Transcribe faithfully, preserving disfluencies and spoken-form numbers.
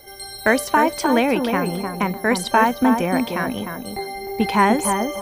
First Five Tulare County and First Five Madera County. Because